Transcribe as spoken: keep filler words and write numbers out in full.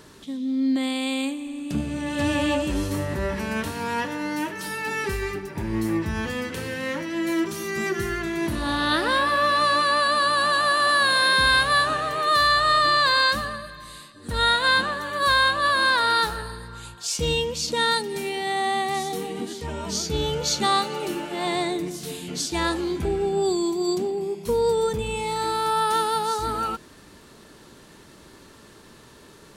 真美。啊，啊，心上人，心上人，想不姑娘。